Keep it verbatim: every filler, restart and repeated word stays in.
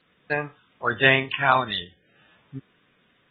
Ordain County.